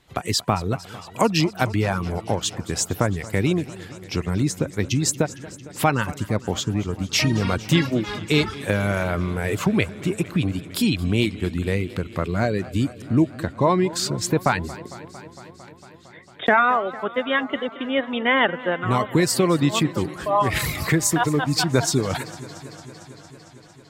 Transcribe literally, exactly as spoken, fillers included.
e spalla. Oggi abbiamo ospite Stefania Carini, giornalista, regista, fanatica, posso dirlo, di cinema, tivù e, um, e fumetti, e quindi chi meglio di lei per parlare di Lucca Comics? Stefania. Ciao, potevi anche definirmi nerd, no? No, questo lo dici tu, questo te lo dici da sola.